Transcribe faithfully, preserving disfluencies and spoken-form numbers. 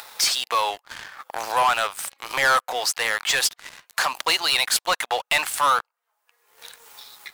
Tebow run of miracles there, just completely inexplicable. And for